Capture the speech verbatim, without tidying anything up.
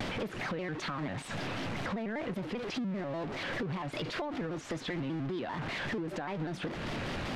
is Claire Thomas. Claire is a fifteen-year-old who has a twelve-year-old sister named Leah, who was diagnosed with